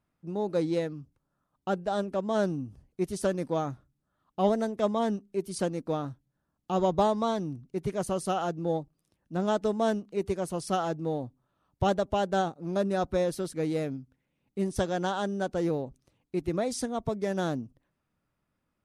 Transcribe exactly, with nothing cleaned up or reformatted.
mo gayem, addaan ka man, iti sanikwa, awanan ka man, iti sanikwa, ababaman, iti kasasaad mo, nangato man, iti kasasaad mo, pada-pada nga ni Apesos gayem, insaganaan na tayo, iti may nga pagyanan,